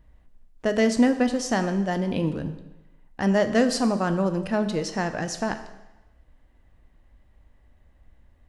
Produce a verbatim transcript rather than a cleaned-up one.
that there's no better salmon than in England, and that though some of our northern counties have as fat,